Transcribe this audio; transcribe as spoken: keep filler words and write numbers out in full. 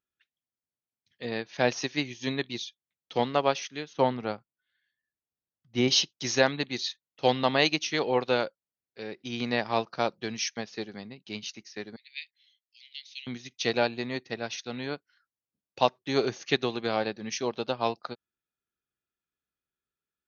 Eee, felsefi, hüzünlü bir tonla başlıyor. Sonra değişik, gizemli bir tonlamaya geçiyor. Orada, eee, iğne, halka dönüşme serüveni, gençlik serüveni ve ondan sonra müzik celalleniyor, telaşlanıyor, patlıyor, öfke dolu bir hâle dönüşüyor. Orada da halkı